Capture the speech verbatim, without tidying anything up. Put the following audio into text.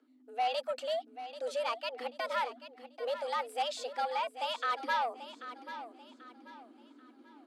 वेडी कुठली, तुझी रॅकेट घट्ट धर. मी तुला जे शिकवलंय ते आठव.